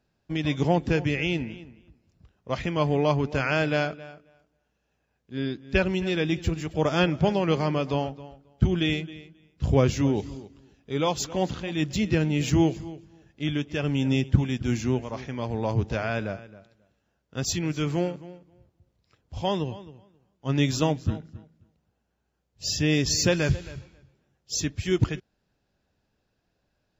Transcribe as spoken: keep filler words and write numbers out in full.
Parmi les grands tabi'in, rahimahullah ta'ala, terminer la lecture du Coran pendant le Ramadan tous les trois jours. Et lorsqu'entrait les dix derniers jours, il le terminait tous les deux jours, rahimahullah ta'ala. Ainsi, nous devons prendre en exemple ces salaf, ces pieux prédécesseurs